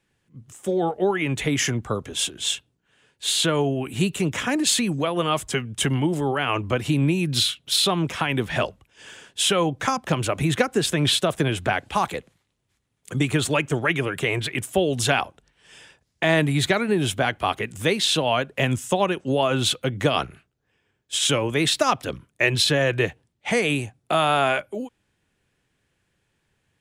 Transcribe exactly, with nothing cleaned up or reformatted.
for orientation purposes. So he can kind of see well enough to, to move around, but he needs some kind of help. So Cop comes up. He's got this thing stuffed in his back pocket because, like the regular canes, it folds out. And he's got it in his back pocket. They saw it and thought it was a gun. So they stopped him and said, hey, uh...